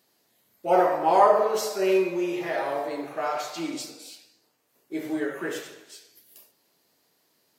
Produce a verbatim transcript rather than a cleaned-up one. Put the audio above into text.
What a marvelous thing we have in Christ Jesus if we are Christians.